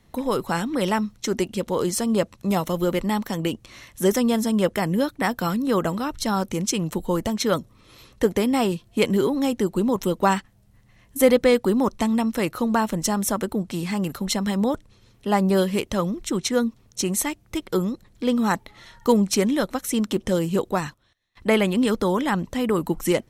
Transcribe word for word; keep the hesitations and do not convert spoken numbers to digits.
Quốc hội khóa mười lăm, Chủ tịch Hiệp hội Doanh nghiệp nhỏ và vừa Việt Nam khẳng định, giới doanh nhân doanh nghiệp cả nước đã có nhiều đóng góp cho tiến trình phục hồi tăng trưởng. Thực tế này hiện hữu ngay từ quý một vừa qua. giê đê pê quý một tăng năm phẩy không ba phần trăm so với cùng kỳ hai nghìn không trăm hai mươi mốt là nhờ hệ thống chủ trương, chính sách thích ứng, linh hoạt cùng chiến lược vaccine kịp thời hiệu quả. Đây là những yếu tố làm thay đổi cục diện,